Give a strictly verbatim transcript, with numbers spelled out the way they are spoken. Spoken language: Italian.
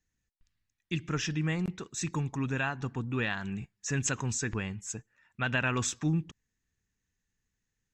Il procedimento si concluderà dopo due anni, senza conseguenze, ma darà lo spunto